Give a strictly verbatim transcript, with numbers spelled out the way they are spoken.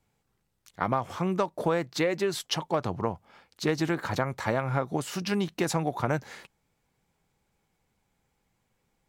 아마 황덕호의 재즈 수첩과 더불어 재즈를 가장 다양하고 수준 있게 선곡하는